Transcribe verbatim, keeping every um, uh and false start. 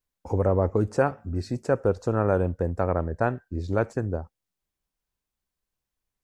Obra bakoitza bizitza pertsonalaren pentagrametan islatzen da.